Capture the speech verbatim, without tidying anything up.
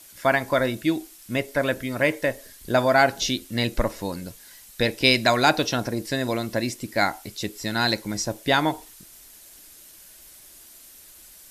fare ancora di più, metterle più in rete, lavorarci nel profondo, perché da un lato c'è una tradizione volontaristica eccezionale, come sappiamo,